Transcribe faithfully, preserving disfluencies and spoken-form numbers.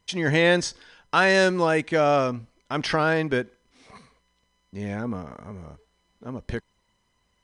in your hands. I am like, uh, I'm trying, but yeah, I'm a, I'm a, I'm a pick.